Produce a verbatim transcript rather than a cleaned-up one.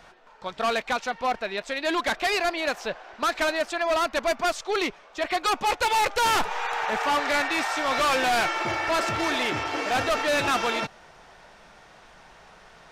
controlla e calcia in porta, direzione di De Luca, Kevin Ramirez, manca la direzione volante, poi Pasculli cerca il gol, porta porta e fa un grandissimo gol Pasculli, raddoppio del Napoli.